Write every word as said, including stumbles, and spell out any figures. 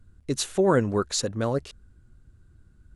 "It's foreign work," said Melik.